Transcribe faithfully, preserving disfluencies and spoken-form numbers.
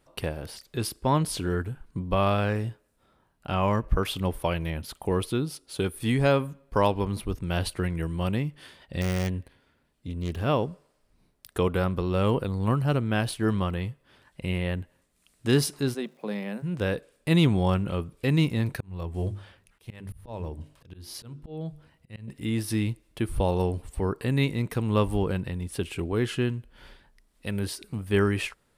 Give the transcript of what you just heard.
Podcast is sponsored by our personal finance courses. So if you have problems with mastering your money and you need help, go down below and learn how to master your money. And this is a plan that anyone of any income level can follow. It is simple and easy to follow for any income level and any situation, and it's very